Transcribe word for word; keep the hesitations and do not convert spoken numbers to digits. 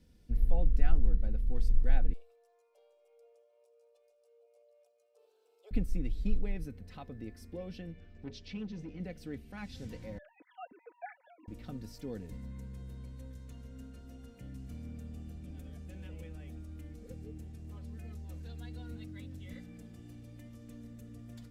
and fall downward by the force of gravity. You can see the heat waves at the top of the explosion, which changes the index of refraction of the air, become distorted.